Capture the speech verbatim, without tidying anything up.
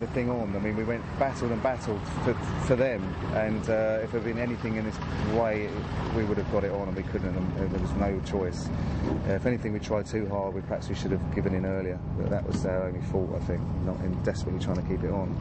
the thing on. I mean, we went battled and battled for, for them, and uh, if there had been anything in this way, we would have got it on, and we couldn't, and there was no choice. Uh, if anything, we tried too hard, we perhaps we should have given in earlier, but that was our only fault, I think, not in desperately trying to keep it on.